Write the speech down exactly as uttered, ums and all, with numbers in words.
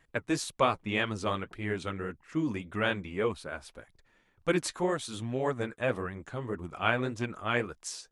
At this spot, the Amazon appears under a truly grandiose aspect, but its course is more than ever encumbered with islands and islets.